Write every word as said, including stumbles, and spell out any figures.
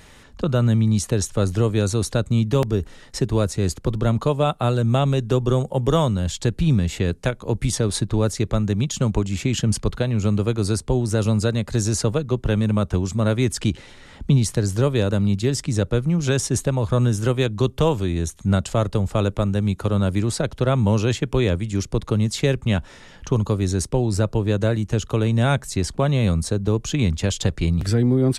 To dane Ministerstwa Zdrowia z ostatniej doby. Sytuacja jest podbramkowa, ale mamy dobrą obronę. Szczepimy się. Tak opisał sytuację pandemiczną po dzisiejszym spotkaniu Rządowego Zespołu Zarządzania Kryzysowego premier Mateusz Morawiecki. Minister zdrowia Adam Niedzielski zapewnił, że system ochrony zdrowia gotowy jest na czwartą falę pandemii koronawirusa, która może się pojawić już pod koniec sierpnia. Członkowie zespołu zapowiadali też kolejne akcje skłaniające do przyjęcia szczepień. Zajmując